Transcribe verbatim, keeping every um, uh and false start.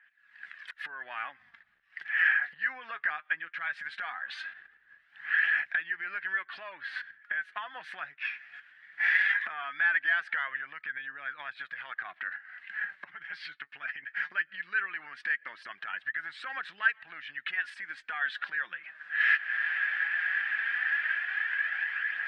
for a while, you will look up and you'll try to see the stars. And you'll be looking real close. And it's almost like uh, Madagascar when you're looking, then you realize, oh, that's just a helicopter. Oh, that's just a plane. Like, you literally will mistake those sometimes because there's so much light pollution you can't see the stars clearly.